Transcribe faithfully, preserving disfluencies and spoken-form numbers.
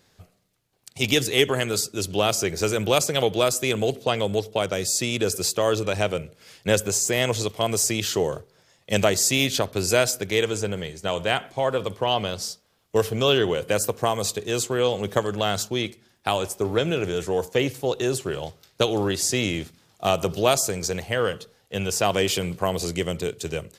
he gives Abraham this, this blessing. It says, in blessing I will bless thee, and multiplying I will multiply thy seed as the stars of the heaven, and as the sand which is upon the seashore. And thy seed shall possess the gate of his enemies. Now that part of the promise we're familiar with. That's the promise to Israel, and we covered last week how it's the remnant of Israel, or faithful Israel, that will receive uh, the blessings inherent in the salvation promises given to, to them.